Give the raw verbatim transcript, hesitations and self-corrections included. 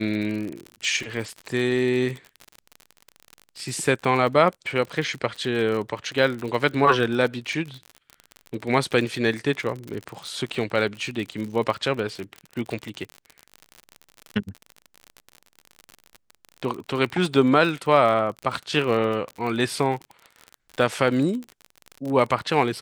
Hum, je suis resté six sept ans là-bas, puis après je suis parti euh, au Portugal. Donc en fait, moi j'ai l'habitude. Donc pour moi, c'est pas une finalité, tu vois. Mais pour ceux qui n'ont pas l'habitude et qui me voient partir, ben, c'est plus compliqué. T'aur- T'aurais plus de mal, toi, à partir euh, en laissant ta famille ou à partir en laissant